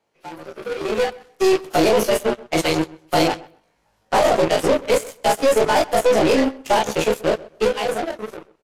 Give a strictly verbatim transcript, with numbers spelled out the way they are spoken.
Verjährungsfristen entsprechend verlängern. Weiterer Punkt dazu ist, dass wir, sobald das Unternehmen staatlich geschützt wird, in eine Sonderprüfung